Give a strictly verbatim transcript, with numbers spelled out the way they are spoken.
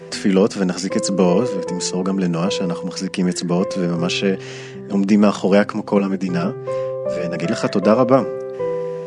תפילות ונחזיק אצבעות, ותמסור גם לנועה שאנחנו מחזיקים אצבעות וממש עומדים מאחוריה כמו כל המדינה, ונגיד לך תודה רבה.